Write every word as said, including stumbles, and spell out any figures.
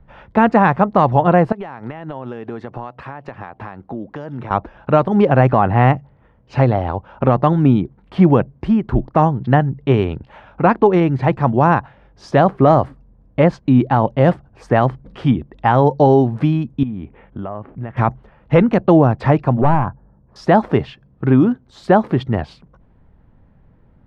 การจะหาคำตอบของอะไรสักอย่างแน่นอนเลยโดยเฉพาะถ้าจะหาทาง Google ครับเราต้องมีอะไรก่อนฮะใช่แล้วเราต้องมีคีย์เวิร์ดที่ถูกต้องนั่นเองรักตัวเองใช้คำว่า self love S E L F self ขีด L O V E love นะครับเห็นแก่ตัวใช้คำว่า selfish หรือ selfishness